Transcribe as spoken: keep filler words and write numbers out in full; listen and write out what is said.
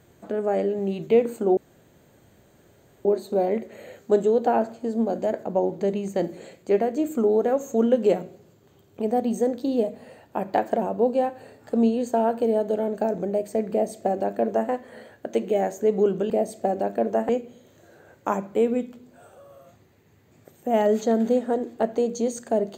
After while needed floor swelled, Manjot asked his mother about the reason. ਜਿਹੜਾ ਜੀ floor है वो full गया, ਇਹਦਾ रीज़न की है? आटा खराब हो गया। खमीर ਸਾਹ ਕਿਰਿਆ ਦੌਰਾਨ ਕਾਰਬਨ ਡਾਈਆਕਸਾਈਡ ਗੈਸ ਪੈਦਾ ਕਰਦਾ ਹੈ ਅਤੇ ਗੈਸ ਦੇ ਬੁਲਬੁਲ ਗੈਸ ਪੈਦਾ ਕਰਦਾ ਹੈ, ਆਟੇ ਵਿੱਚ ਫੈਲ ਜਾਂਦੇ ਹਨ ਅਤੇ ਜਿਸ ਕਰਕੇ